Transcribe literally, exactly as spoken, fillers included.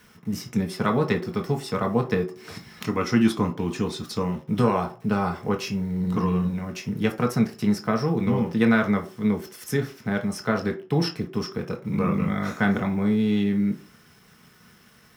действительно все работает, тут-тут все работает. И большой дисконт получился в целом. Да, да, очень круто. Очень. Я в процентах тебе не скажу, но ну, вот я, наверное, в, ну, в цифрах, наверное, с каждой тушки, тушка это да, да. камера, мы